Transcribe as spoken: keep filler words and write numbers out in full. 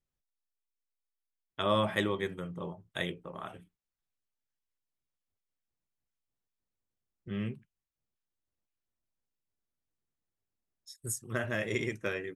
اه حلوة جدا طبعا، ايوه طبعا عارف. امم. اسمها ايه طيب؟